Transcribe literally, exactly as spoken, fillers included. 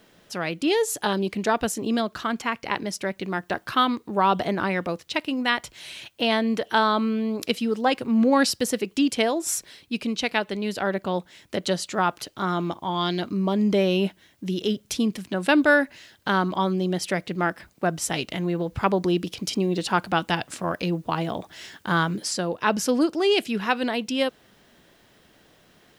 Our ideas. Um, you can drop us an email, contact at misdirected mark dot com. Rob and I are both checking that. And um, if you would like more specific details, you can check out the news article that just dropped um, on Monday, the eighteenth of November, um, on the Misdirected Mark website. And we will probably be continuing to talk about that for a while. Um, so absolutely, if you have an idea,